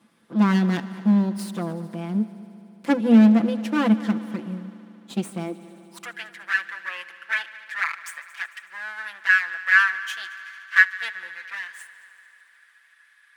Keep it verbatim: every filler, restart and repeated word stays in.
Lie on that cold stone, Ben. Come here and let me try to comfort you, she said, stooping to wipe away the great drops that kept rolling down the brown cheek half hidden in her dress.